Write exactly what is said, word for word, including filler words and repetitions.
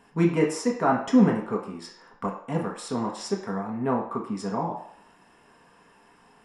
We'd get sick on too many cookies, but ever so much sicker on no cookies at all.